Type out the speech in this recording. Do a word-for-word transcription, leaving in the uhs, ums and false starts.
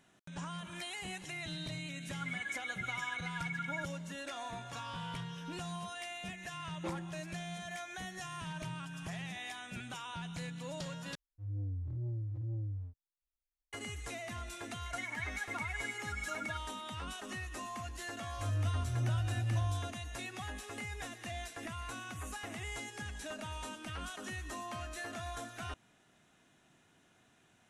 दिल्ली जम चलता राजपूजरों का, नोएडा भटनेर में जा रहा है अंदाज गुज के अंदर है भाई रुतबाज गुजरों का। गलकोर की मंडी में देखा सही नखरा नाज गुजरों का।